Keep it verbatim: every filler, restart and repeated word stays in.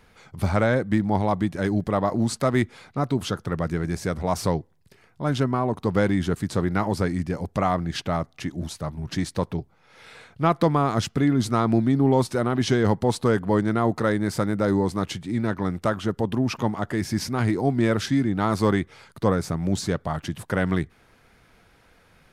V hre by mohla byť aj úprava ústavy, na tú však treba deväťdesiat hlasov. Lenže málo kto verí, že Ficovi naozaj ide o právny štát či ústavnú čistotu. Na to má až príliš známu minulosť a navyše jeho postoje k vojne na Ukrajine sa nedajú označiť inak len tak, že pod rúškom akejsi snahy o mier šíri názory, ktoré sa musia páčiť v Kremli.